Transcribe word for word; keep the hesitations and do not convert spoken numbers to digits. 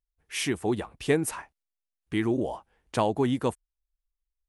是否养偏财。比如我找过一个